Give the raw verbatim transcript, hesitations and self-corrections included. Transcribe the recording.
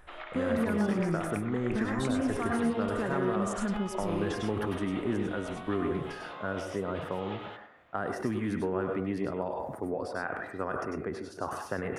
Yeah, twenty-six, that's the major, massive difference. Now the camera on this Moto G isn't as brilliant as the iPhone. Uh, it's still usable. I've been using it a lot for WhatsApp because I like taking pictures of stuff, sending it